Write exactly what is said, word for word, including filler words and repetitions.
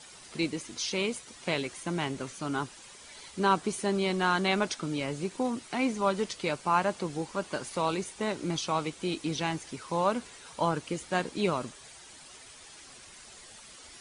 trideset šest Felixa Mendelssohna. Napisan je na nemačkom jeziku, a izvođački aparat obuhvata soliste, mešoviti i ženski hor, orkestar i orgu.